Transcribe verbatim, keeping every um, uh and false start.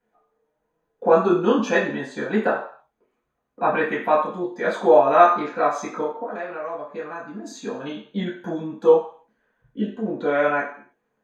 quando non c'è dimensionalità. Avrete fatto tutti a scuola il classico: qual è una roba che non ha dimensioni? Il punto. Il punto è una